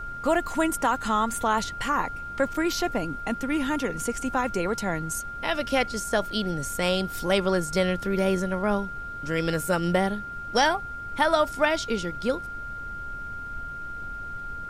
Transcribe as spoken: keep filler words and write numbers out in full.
Go to quince.com slash pack for free shipping and three sixty-five day returns. Ever catch yourself eating the same flavorless dinner three days in a row? Dreaming of something better? Well, HelloFresh is your guilt.